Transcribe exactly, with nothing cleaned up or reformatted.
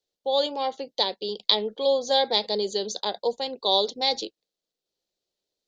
Polymorphic typing and closure mechanisms are often called magic.